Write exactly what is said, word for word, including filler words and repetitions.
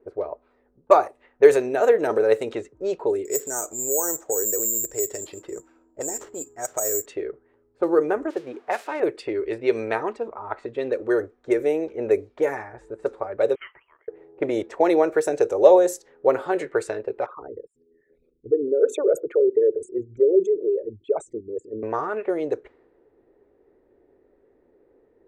as well. But there's another number that I think is equally, if not more important, that we need to pay attention to, and that's the F i O two. So remember that the F i O two is the amount of oxygen that we're giving in the gas that's supplied by the ventilator. It can be twenty-one percent at the lowest, one hundred percent at the highest. The nurse or respiratory therapist is diligently adjusting this and monitoring the